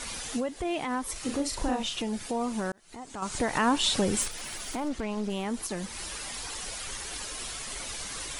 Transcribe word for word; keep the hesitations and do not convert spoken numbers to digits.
Would they ask this question for her at Doctor Ashley's and bring the answer?